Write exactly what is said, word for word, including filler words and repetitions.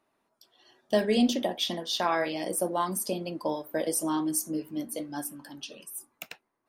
The reintroduction of Sharia is a long-standing goal for Islamist movements in Muslim countries.